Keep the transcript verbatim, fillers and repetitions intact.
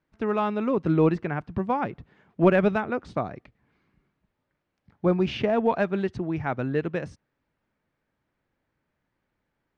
to rely on the Lord. The Lord is going to have to provide, whatever that looks like. When we share whatever little we have, a little bit of